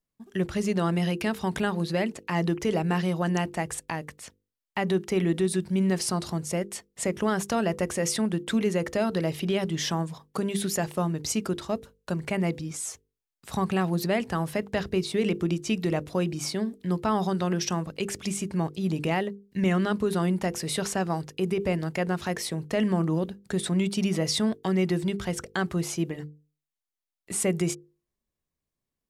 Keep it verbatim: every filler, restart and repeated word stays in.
le président américain Franklin Roosevelt a adopté la Marijuana Tax Act. Adoptée le deux août mille neuf cent trente-sept, cette loi instaure la taxation de tous les acteurs de la filière du chanvre, connue sous sa forme psychotrope comme cannabis. Franklin Roosevelt a en fait perpétué les politiques de la prohibition, non pas en rendant le chanvre explicitement illégal, mais en imposant une taxe sur sa vente et des peines en cas d'infraction tellement lourdes que son utilisation en est devenue presque impossible. Cette décision